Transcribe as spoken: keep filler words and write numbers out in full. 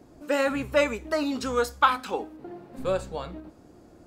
Very, very dangerous battle. First one,